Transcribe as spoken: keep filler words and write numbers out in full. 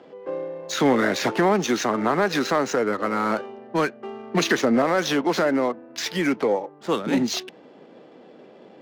そうね、酒まんじゅうさんななじゅうさんさいだから、も, もしかしたらななじゅうごさいの過ぎるとそうだね。